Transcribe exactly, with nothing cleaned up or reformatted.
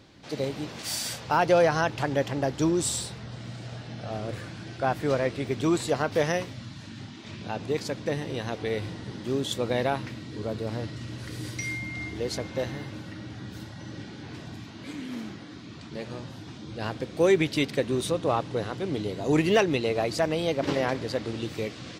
रहेगी। आ जाओ यहाँ, ठंडा ठंडा जूस और काफ़ी वैरायटी के जूस यहाँ पे हैं, आप देख सकते हैं। यहाँ पे जूस वगैरह पूरा जो है ले सकते हैं। देखो यहाँ पे कोई भी चीज़ का जूस हो तो आपको यहाँ पे मिलेगा, ओरिजिनल मिलेगा, ऐसा नहीं है कि अपने यहाँ जैसा डुप्लीकेट।